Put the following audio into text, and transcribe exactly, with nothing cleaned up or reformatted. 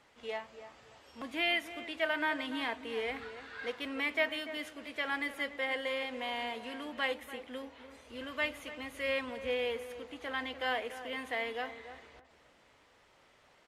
किया। मुझे स्कूटी चलाना नहीं आती है, लेकिन मैं चाहती हूँ कि स्कूटी चलाने से पहले मैं यूलू बाइक सीख लूँ। यूलू बाइक सीखने से मुझे स्कूटी चलाने का एक्सपीरियंस आएगा।